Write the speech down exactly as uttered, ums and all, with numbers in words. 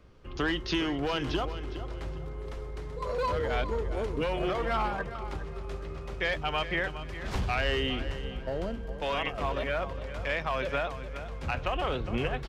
Three, two, one, jump. Oh god. Whoa, oh god. Okay, I'm up here. I... Pulling? Pulling, Holly up. Okay, Holly's up. I thought I was next.